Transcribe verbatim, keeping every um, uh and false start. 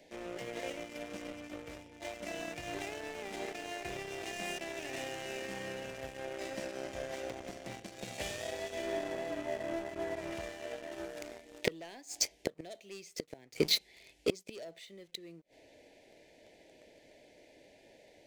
The last but not least advantage is the option of doing